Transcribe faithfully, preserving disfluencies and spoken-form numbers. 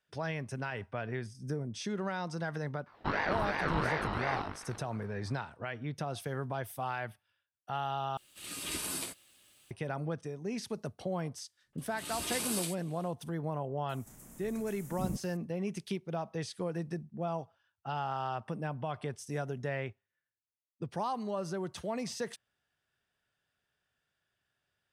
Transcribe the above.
playing tonight, but he was doing shoot arounds and everything. But all I have to do is look at the odds to tell me that he's not, right? Utah's favored by five. Uh, kid, I'm with you, at least with the points. In fact, I'll take him to win one oh three one oh one. Dinwiddie, Brunson, they need to keep it up. They scored. They did well uh, putting down buckets the other day. The problem was there were twenty-six